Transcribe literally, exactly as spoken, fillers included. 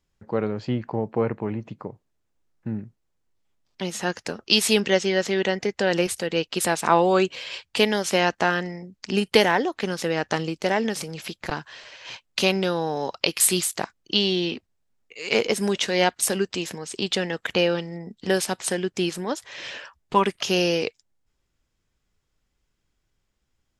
De acuerdo, sí, como poder político. Mm, Exacto. Y siempre ha sido así durante toda la historia y quizás a hoy que no sea tan literal o que no se vea tan literal no significa que no exista. Y e- es mucho de absolutismos y yo no creo en los absolutismos porque